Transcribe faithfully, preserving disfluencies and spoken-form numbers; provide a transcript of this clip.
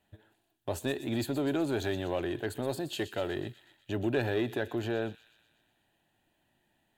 vlastně, i když jsme to video zveřejňovali, tak jsme vlastně čekali, že bude hejt, jakože